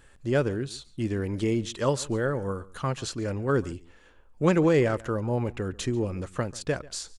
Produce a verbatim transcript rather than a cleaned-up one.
The others, either engaged elsewhere or consciously unworthy, went away after a moment or two on the front steps,